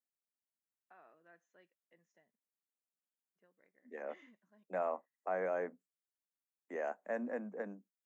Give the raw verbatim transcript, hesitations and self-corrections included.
Oh, that's, like, instant deal breaker. Yeah. Like No, I I Yeah, and and and